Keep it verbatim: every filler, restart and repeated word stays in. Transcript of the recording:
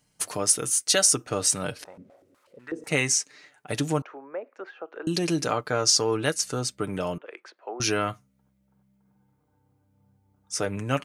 Of course, that's just a personal thing. In this case, I do want to make this shot a little darker, so let's first bring down the exposure. So I'm not